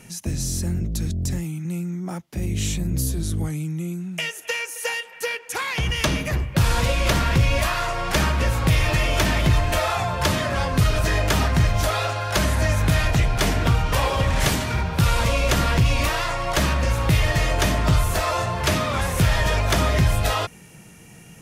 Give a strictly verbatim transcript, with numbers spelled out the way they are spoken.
Is this entertaining? My patience is waning. Is this entertaining? Aye, aye, aye. Got this feeling, yeah, you know, where I'm losing all control. Cause there's magic in my bones. Aye, aye, aye. Got this feeling in my soul. You're a Santa Claus.